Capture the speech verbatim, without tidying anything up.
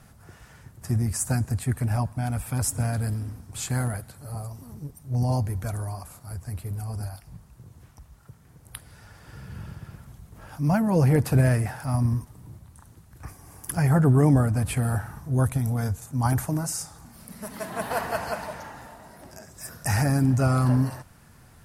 to the extent that you can help manifest that and share it, uh, we'll all be better off. I think you know that. My role here today, um, I heard a rumor that you're working with mindfulness. and um,